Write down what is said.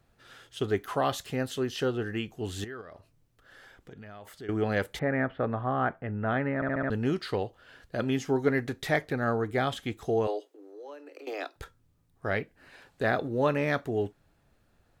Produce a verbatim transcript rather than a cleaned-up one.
So they cross-cancel each other at equals zero. But now if we only have ten amps on the hot and nine amps on the neutral, that means we're going to detect in our Rogowski coil one amp, right? That one amp will